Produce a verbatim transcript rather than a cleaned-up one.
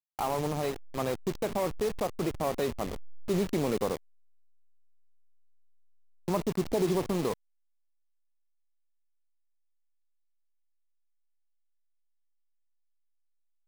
আমার মনে হয় মানে ফুচকা খাওয়ার চেয়ে চটপটি খাওয়াটাই ভালো। তুমি কি মনে করো? তোমার কি ফুচকা বেশি পছন্দ?